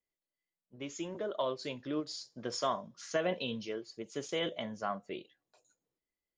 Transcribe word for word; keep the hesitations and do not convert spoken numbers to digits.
The single also includes the song "Seven Angels" with Cecile and Zamfir.